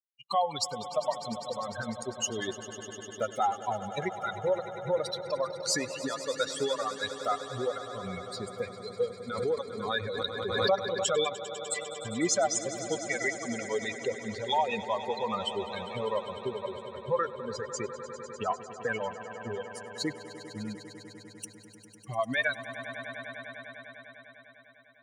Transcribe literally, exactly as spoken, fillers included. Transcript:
kaunistelut tapahtumat, vaan hän kutsui tätä aivan erittäin huolestuttavaksi ja totesi suoraan, että vuodet on siis tehty, nämä vuodet on aiheutettu tarkoituksella. Hän lisäsi, että putkien rikkominen voi liittyä laajempaan kokonaisuuteen Euroopan turvallisuuden horjuttamiseksi ja pelon luomiseksi. Meidän